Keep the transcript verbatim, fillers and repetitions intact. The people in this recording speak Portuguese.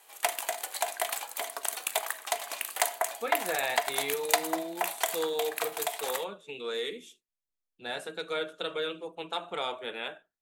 Pois é, eu sou professor de inglês, né? Só que agora eu tô trabalhando por conta própria, né?